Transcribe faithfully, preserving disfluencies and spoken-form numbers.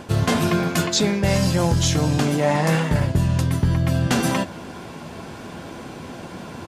竟没有主演。